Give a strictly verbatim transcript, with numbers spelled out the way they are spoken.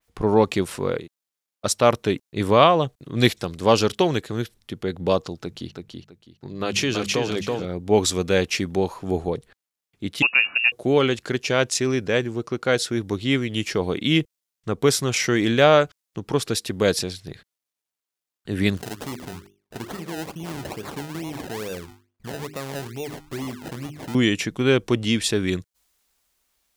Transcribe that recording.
пророків Астарти і Ваала. У них там два жертовники, у них типу як батл такий, такий, такий. На чий жертовник Бог зведе, чий Бог вогонь. І ті колять, кричать цілий день, викликають своїх богів і нічого. І написано, що Ілля ну просто стібеться з них. Він чи куди подівся він.